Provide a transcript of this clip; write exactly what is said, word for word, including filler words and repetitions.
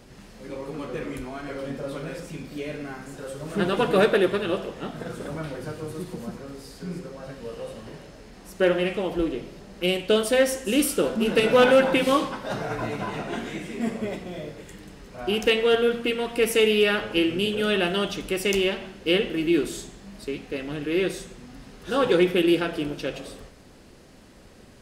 Como terminó en el sin piernas. No, no, porque hoy peleó con el otro, ¿no? Mientras uno memoriza todos sus comandos, es lo más engorroso, ¿no? Pero miren cómo fluye. Entonces, listo. Y tengo el último. Y tengo el último que sería el niño de la noche, que sería el reduce. ¿Sí? Tenemos el reduce. No, yo soy feliz aquí, muchachos.